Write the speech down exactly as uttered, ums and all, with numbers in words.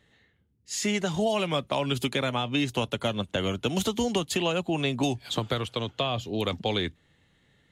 siitä huolimatta onnistui keräämään viisituhatta kannattajakorttia. Musta tuntuu, että silloin joku niinku... Se on perustanut taas uuden poliittisen